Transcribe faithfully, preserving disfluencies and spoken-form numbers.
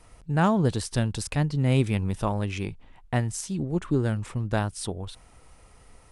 Now let us turn to Scandinavian mythology and see what we learn from that source.